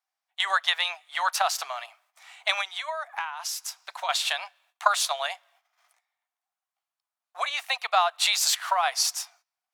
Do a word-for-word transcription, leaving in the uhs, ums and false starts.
You are giving your testimony. And when you are asked the question, personally, what do you think about Jesus Christ?